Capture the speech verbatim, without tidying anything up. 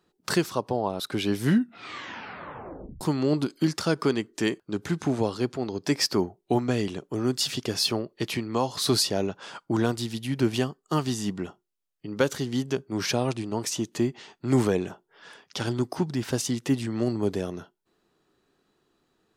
très frappant à ce que j'ai vu. Notre monde ultra connecté, ne plus pouvoir répondre aux textos, aux mails, aux notifications est une mort sociale où l'individu devient invisible. Une batterie vide nous charge d'une anxiété nouvelle, car elle nous coupe des facilités du monde moderne.